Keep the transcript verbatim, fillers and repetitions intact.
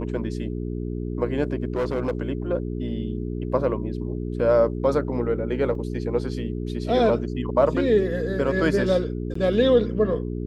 mucho en D C. Imagínate que tú vas a ver una película y, y pasa lo mismo. O sea, pasa como lo de la Liga de la Justicia. No sé si, si sigue Ah, más D C o sí, Marvel, pero tú eh, el de la, dices, el de la Liga, bueno,